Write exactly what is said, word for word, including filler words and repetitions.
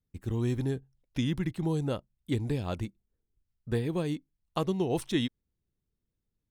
മൈക്രോവേവിന് തീ പിടിക്കുമോന്നാ എന്റെ ആധി. ദയവായി അതൊന്ന് ഓഫ് ചെയ്യൂ.